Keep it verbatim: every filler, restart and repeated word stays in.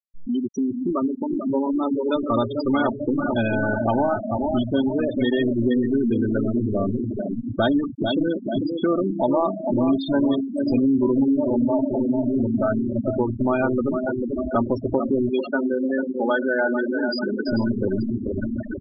iyi düşünmüştüm. Ben de son zamanlarda biraz araştırma yaptım. Ee, ama ama ilk önce nereye gideceğimizi belirlememiz lazım. Yani ben yok, ben de ben istiyorum ama bunun için hani senin durumun ondan sonra ben pasaportumu ayarladım. Ben pasaport yolcu işlemlerini kolayca ayarlayabilirim. Sen onu söyleyeyim.